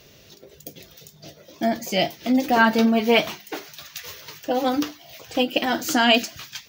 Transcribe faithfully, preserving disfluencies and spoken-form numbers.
That's it, in the garden with it. Go on, take it outside.